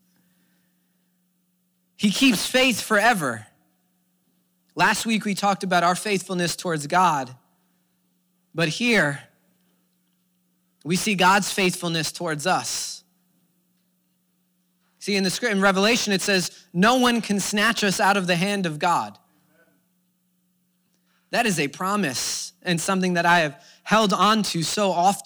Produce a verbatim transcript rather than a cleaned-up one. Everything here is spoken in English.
He keeps faith forever. Last week we talked about our faithfulness towards God, but here we see God's faithfulness towards us. See, in the script, in Revelation, it says, no one can snatch us out of the hand of God. That is a promise and something that I have held on to so often.